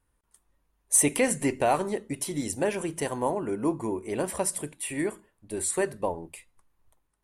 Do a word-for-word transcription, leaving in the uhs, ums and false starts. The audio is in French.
Ces caisses d'épargne utilisent majoritairement le logo et l'infrastructure de Swedbank.